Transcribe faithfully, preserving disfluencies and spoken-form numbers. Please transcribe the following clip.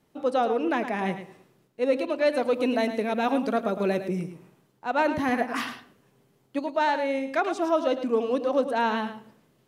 potsa re nna kae e be ke mo ka etsa go ke nna teng a ba go ntrapa go lapeng a ba nthare ah ke kopa re ka moso ga o tswa tirong o to go tsa